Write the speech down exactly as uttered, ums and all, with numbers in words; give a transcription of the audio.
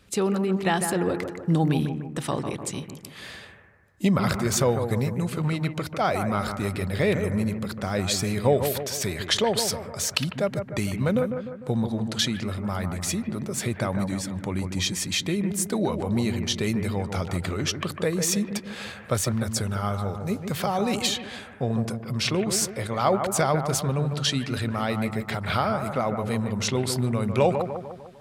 und Interessen schaut, noch mehr der Fall wird sein. Ich mache dir Sorgen nicht nur für meine Partei, ich mache dir generell. Und meine Partei ist sehr oft sehr geschlossen. Es gibt aber Themen, wo wir unterschiedlicher Meinung sind. Und das hat auch mit unserem politischen System zu tun, wo wir im Ständerat halt die grösste Partei sind, was im Nationalrat nicht der Fall ist. Und am Schluss erlaubt es auch, dass man unterschiedliche Meinungen kann haben. Ich glaube, wenn wir am Schluss nur noch im Block